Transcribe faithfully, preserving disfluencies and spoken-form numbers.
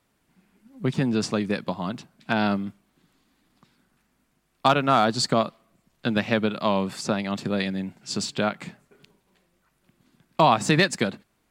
we can just leave that behind. Um, I don't know, I just got in the habit of saying Auntie Lee and then Sister Jack. Oh, see, that's good.